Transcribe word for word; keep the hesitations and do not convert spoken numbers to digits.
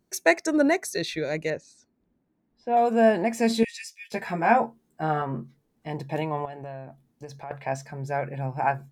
expect in the next issue, I guess? So the next issue is just to come out, um, and depending on when the this podcast comes out, it'll have